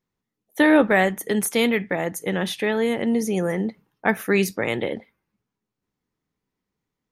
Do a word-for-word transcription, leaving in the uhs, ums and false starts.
Thoroughbreds and Standardbreds in Australia and New Zealand are Frise branded.